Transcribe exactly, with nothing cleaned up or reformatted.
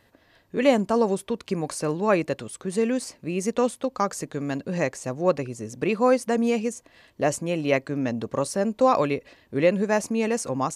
Ylen taloustutkimuksen luoitetuskyselys viisitoista kaksikymmentäyhdeksän-vuotisissa brihoissa miehis läs neljäkymmentä prosenttia oli Ylen hyvässä mielessä omasta